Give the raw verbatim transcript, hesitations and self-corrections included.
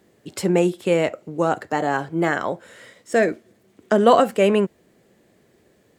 to make it work better now. So a lot of gaming